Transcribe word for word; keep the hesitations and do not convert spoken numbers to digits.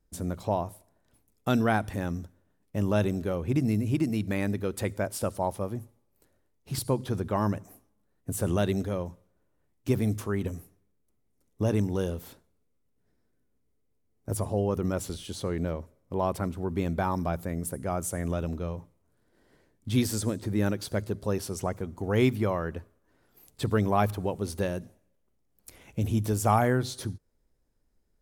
and the cloth, unwrap him, and let him go. He didn't need, he didn't need man to go take that stuff off of him. He spoke to the garment and said, let him go. Give him freedom. Let him live. That's a whole other message, just so you know. A lot of times we're being bound by things that God's saying, let him go. Jesus went to the unexpected places like a graveyard to bring life to what was dead. And he desires to